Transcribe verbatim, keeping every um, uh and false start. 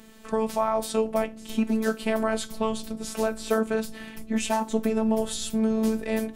profile, so by keeping your camera as close to the sled surface, your shots will be the most smooth and